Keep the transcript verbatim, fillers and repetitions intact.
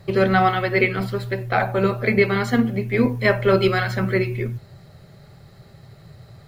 tornavano a vedere il nostro spettacolo ridevano sempre di più e applaudivano sempre di più.